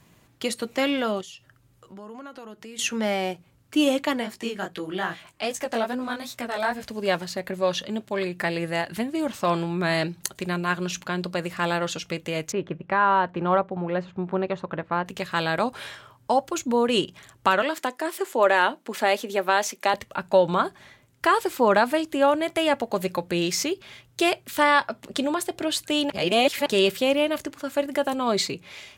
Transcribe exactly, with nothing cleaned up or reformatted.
Και στο τέλος μπορούμε να το ρωτήσουμε τι έκανε αυτή η γατούλα. Έτσι καταλαβαίνουμε αν έχει καταλάβει αυτό που διάβασε ακριβώς. Είναι πολύ καλή ιδέα. Δεν διορθώνουμε την ανάγνωση που κάνει το παιδί χαλαρό στο σπίτι, έτσι. Και ειδικά την ώρα που μου λες, ας πούμε, που είναι και στο κρεβάτι και χαλαρό, όπως μπορεί. Παρ' όλα αυτά, κάθε φορά που θα έχει διαβάσει κάτι ακόμα, κάθε φορά βελτιώνεται η αποκωδικοποίηση και θα κινούμαστε προς την ευχέρεια και η ευχέρεια είναι αυτή που θα φέρει την κατανόηση.